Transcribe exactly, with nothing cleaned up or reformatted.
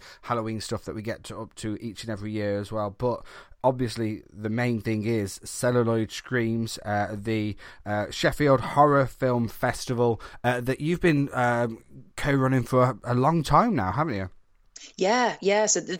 Halloween stuff that we get to, up to each and every year as well. But obviously, the main thing is Celluloid Screams, uh, the uh, Sheffield Horror Film Festival uh, that you've been um, co-running for a, a long time now, haven't you? Yeah, yeah. So the,